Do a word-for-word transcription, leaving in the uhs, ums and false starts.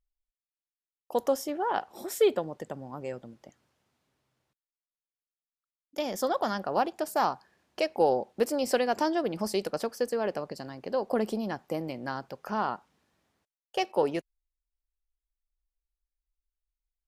今年は欲しいと思ってたもんあげようと思って。でその子なんか割とさ、結構別にそれが誕生日に欲しいとか直接言われたわけじゃないけど、これ気になってんねんなとか結構言っ